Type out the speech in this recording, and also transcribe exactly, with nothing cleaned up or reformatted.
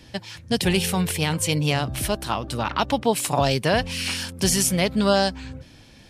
natürlich vom Fernsehen her vertraut war. Apropos Freude, das ist nicht nur